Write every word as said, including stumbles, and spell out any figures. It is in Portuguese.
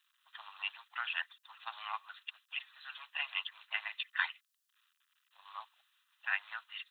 estou no meio de um projeto, estou fazendo uma coisa que precisa de internet, minha internet cai. Eu não, aí meu Deus,